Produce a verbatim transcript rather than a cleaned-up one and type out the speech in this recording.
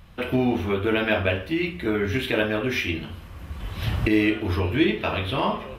On trouve de la mer Baltique jusqu'à la mer de Chine. Et aujourd'hui, par exemple,